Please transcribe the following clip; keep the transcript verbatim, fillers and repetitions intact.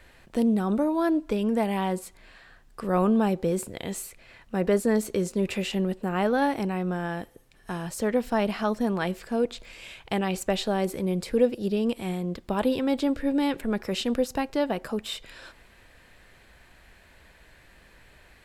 The number one thing that has grown my business, my business is Nutrition with Nyla, and I'm a, a certified health and life coach, and I specialize in intuitive eating and body image improvement from a Christian perspective. I coach